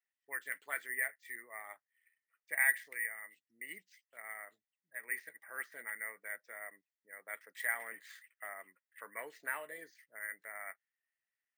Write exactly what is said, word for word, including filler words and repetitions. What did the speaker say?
fortunate pleasure yet to uh, to actually um, meet, uh, at least in person. I know that um, you know that's a challenge um, for most nowadays, and uh,